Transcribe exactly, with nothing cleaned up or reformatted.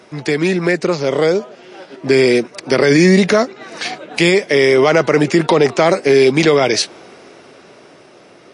veinte mil metros de red, de, de red hídrica, que eh, van a permitir conectar eh, mil hogares.